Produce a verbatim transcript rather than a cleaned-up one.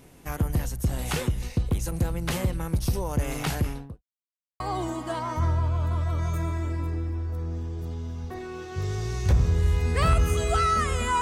I don't hesitate. 이 정도면 내 맘이 추월해.